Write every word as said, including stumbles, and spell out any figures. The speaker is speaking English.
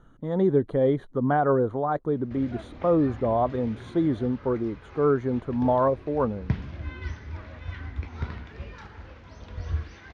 In either case, the matter is likely to be disposed of in season for the excursion tomorrow forenoon.